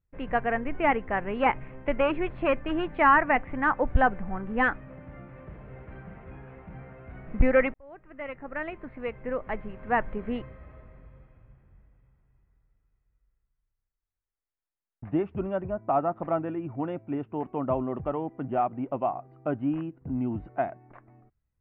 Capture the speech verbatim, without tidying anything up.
टीकाकरण की तैयारी कर रही है तो देश में छेती ही चार वैक्सीनां उपलब्ध होणगियां। Bureau report. वधेरे खबरां लई तुसीं वेखदे रहो अजीत वैब टीवी। देश दुनिया दीयां ताज़ा खबरां दे लई हुणे प्ले स्टोर तो डाउनलोड करो पंजाब दी आवाज़ अजीत न्यूज़ ऐप।